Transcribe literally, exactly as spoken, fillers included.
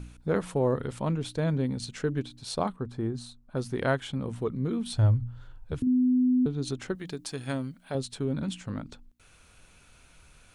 Therefore, if understanding is attributed to Socrates as the action of what moves him, if it is attributed to him as to an instrument.